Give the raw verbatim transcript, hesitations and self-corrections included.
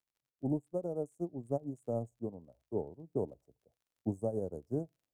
Uluslararası Uzay İstasyonuna doğru yola çıktı. Uzay aracı